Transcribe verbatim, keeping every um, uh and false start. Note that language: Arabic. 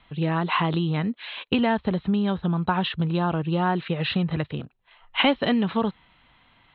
ريال حاليا إلى ثلاثمئة وثمانية عشر مليار ريال في عشرين ثلاثين، حيث أن فرص